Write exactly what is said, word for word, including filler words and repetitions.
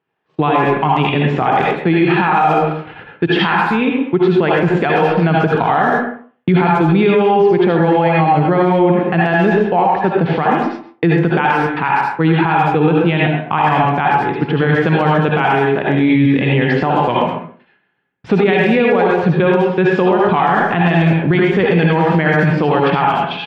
like on the inside. So you have the chassis, which is like the skeleton of the car. You have the wheels, which are rolling on the road. And then this box at the front is the battery pack, where you have the lithium-ion batteries, which are very similar to the batteries that you use in your cell phone. So the idea was to build this solar car and then race it in the North American Solar Challenge.